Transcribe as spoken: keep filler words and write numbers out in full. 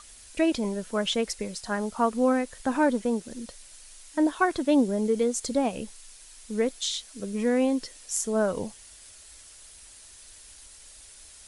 Drayton, before Shakespeare's time, called Warwick the heart of England, and the heart of England it is today, rich, luxuriant, slow.